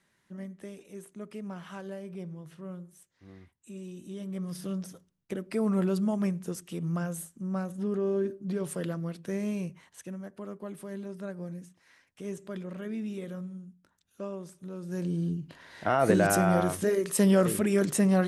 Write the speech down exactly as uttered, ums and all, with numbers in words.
Realmente es lo que más jala de Game of Thrones. Mm, Y, y en Game of Thrones creo que uno de los momentos que más, más duro dio fue la muerte de, es que no me acuerdo cuál fue de los dragones, que después los revivieron los, los del Ah, de el señor, la... este, el señor Sí, frío, el señor